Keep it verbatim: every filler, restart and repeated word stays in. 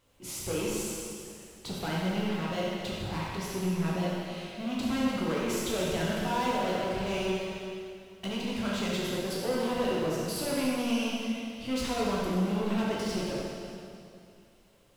space to find the new habit, to practice the new habit. You need to find the grace to identify, like, okay, I need to be conscientious of this old habit, it wasn't serving me. Here's how I want the new habit to take